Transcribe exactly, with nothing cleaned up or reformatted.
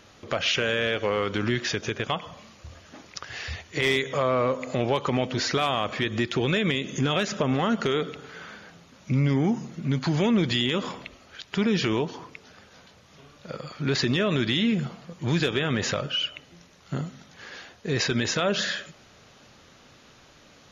pas cher, euh, de luxe, et cetera. Et euh, on voit comment tout cela a pu être détourné, mais il n'en reste pas moins que nous, nous pouvons nous dire tous les jours, euh, le Seigneur nous dit, vous avez un message. Hein, et ce message